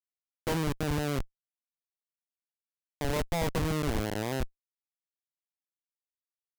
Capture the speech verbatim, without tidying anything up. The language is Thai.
ก็มีก็มีเพราะว่าพ่อก็มีอยู่แล้ว